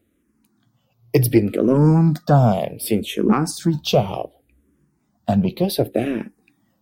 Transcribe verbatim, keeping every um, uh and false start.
It's been a long time since she last reached out, and because of that,